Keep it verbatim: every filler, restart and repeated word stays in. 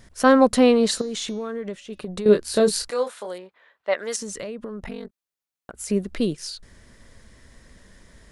Simultaneously, she wondered if she could do it so skillfully that Missus Abram Panty would not see the piece.